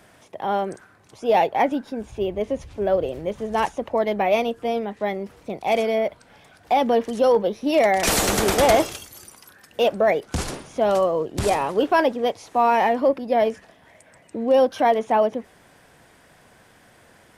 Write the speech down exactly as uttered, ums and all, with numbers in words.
Um, so yeah, as you can see, this is floating. This is not supported by anything. My friend can edit it. And, but if we go over here and do this, it breaks. So yeah, we found a glitch spot. I hope you guys will try this out with your